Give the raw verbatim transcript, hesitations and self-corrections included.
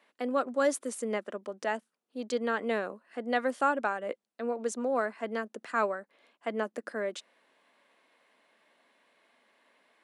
And what was this inevitable death? He did not know, had never thought about it, and what was more, had not the power, had not the courage.